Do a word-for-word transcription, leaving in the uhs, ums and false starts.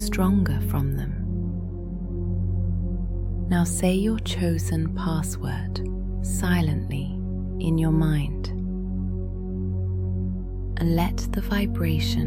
stronger from them. Now say your chosen password silently in your mind, and let the vibration